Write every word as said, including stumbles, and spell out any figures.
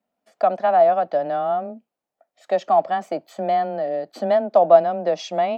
comme travailleur autonome, ce que je comprends, c'est que tu mènes, tu mènes ton bonhomme de chemin,